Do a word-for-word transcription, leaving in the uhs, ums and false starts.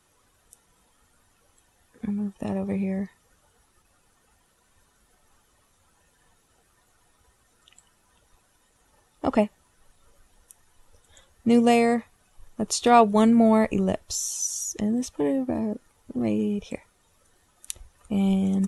I'll move that over here. Okay. New layer. Let's draw one more ellipse. And let's put it about right here. And